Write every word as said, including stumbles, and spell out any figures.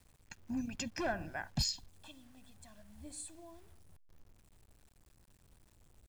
We meet again, Max. Can you make it out of this one?